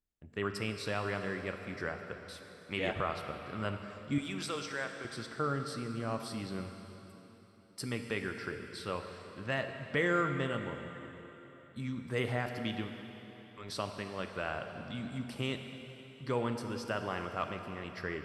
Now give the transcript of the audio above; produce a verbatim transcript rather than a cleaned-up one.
They retain salary on there, you get a few draft picks, maybe yeah. a prospect. And then you use those draft picks as currency in the offseason to make bigger trades. So that bare minimum, you they have to be doing something like that. You, you can't go into this deadline without making any trades.